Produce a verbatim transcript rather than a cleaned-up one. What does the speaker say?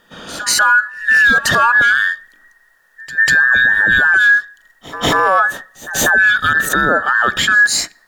三日成笔。Have three options.